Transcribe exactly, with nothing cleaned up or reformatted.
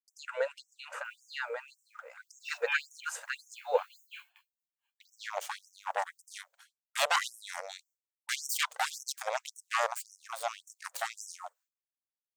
من تسعين بالمية من بنفس في الأسبوع.